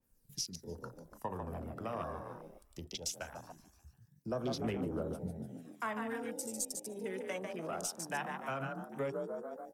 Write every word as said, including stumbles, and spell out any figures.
This book, Following the Blind, did just that. Lovely to meet you, Rosemary. I'm really pleased to be here. Thank you, Oscar. Um, Rosemary.